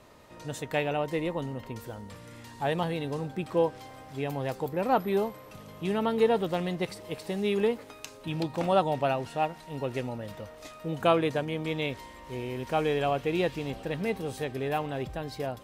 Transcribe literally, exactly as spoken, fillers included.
no se caiga la batería cuando uno está inflando. Además viene con un pico, digamos, de acople rápido y una manguera totalmente ex extendible y muy cómoda como para usar en cualquier momento. Un cable también viene, eh, el cable de la batería tiene tres metros, o sea que le da una distancia